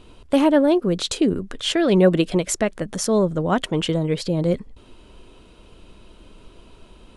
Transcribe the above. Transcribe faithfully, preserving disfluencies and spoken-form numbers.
They had a language too, but surely nobody can expect that the soul of the Watchman should understand it.